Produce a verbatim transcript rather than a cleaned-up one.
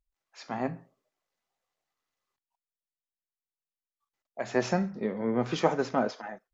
اسمهان اساسا؟ ما فيش واحده اسمها اسمهان.